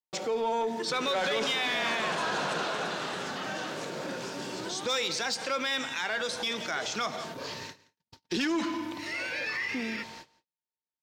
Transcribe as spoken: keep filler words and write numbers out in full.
Samozřejmě. Stojí za stromem a radostně ukáž. No. Jú.